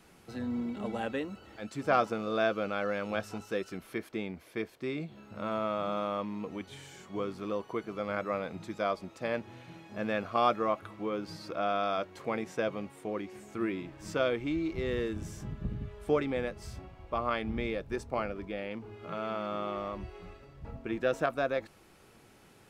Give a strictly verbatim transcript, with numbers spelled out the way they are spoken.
two thousand eleven. In two thousand eleven, I ran Western States in fifteen fifty, um, which was a little quicker than I had run it in two thousand ten. And then Hard Rock was uh, twenty-seven forty-three. So he is forty minutes behind me at this point of the game. Um, but he does have that extra